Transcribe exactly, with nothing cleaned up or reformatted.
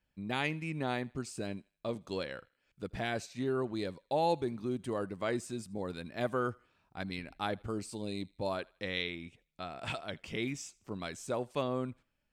ninety-nine percent of glare. The past year, we have all been glued to our devices more than ever. I mean, I personally bought a uh, a case for my cell phone